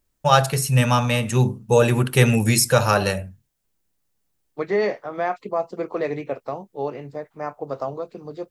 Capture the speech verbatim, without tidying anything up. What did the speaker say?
आज के सिनेमा में जो बॉलीवुड के मूवीज का हाल है। मुझे मैं आपकी बात से बिल्कुल एग्री करता हूँ और इनफैक्ट मैं आपको बताऊंगा कि मुझे